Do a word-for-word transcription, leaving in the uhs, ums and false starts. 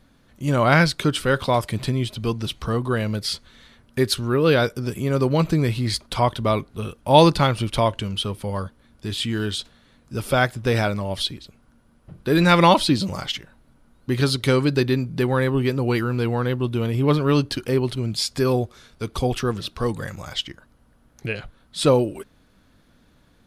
You know, as Coach Faircloth continues to build this program, it's it's really, you know, the one thing that he's talked about all the times we've talked to him so far this year is the fact that they had an off season. They didn't have an off season last year because of COVID. They didn't. They weren't able to get in the weight room. They weren't able to do anything. He wasn't really too able to instill the culture of his program last year. Yeah. So